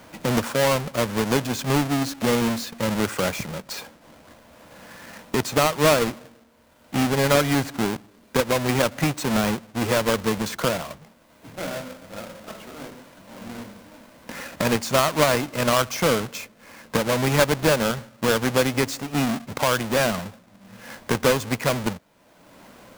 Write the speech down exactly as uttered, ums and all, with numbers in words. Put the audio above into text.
in the form of religious movies, games, and refreshments. It's not right, even in our youth group, that when we have pizza night, we have our biggest crowd. And it's not right in our church that when we have a dinner where everybody gets to eat and party down, that those become the